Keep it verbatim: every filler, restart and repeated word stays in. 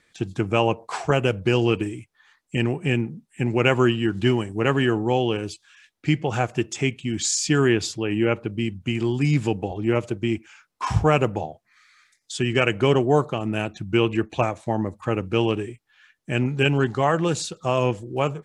to develop credibility in, in, in whatever you're doing, whatever your role is. People have to take you seriously. You have to be believable. You have to be credible. So you got to go to work on that to build your platform of credibility. And then regardless of whether,